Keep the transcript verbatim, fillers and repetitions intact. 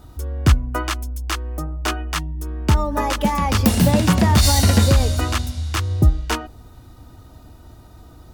Oh my gosh, it's based up on the